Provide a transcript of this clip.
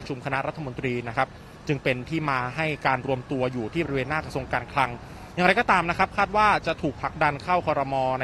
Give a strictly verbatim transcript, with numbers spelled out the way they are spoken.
ประชุมคณะรัฐมนตรีนะครับจึงเป็นที่มาให้การรวมตัวอยู่ที่บริเวณหน้ากระทรวงการคลังอย่างไรก็ตามนะครับคาดว่าจะถูกผลักดันเข้าครม.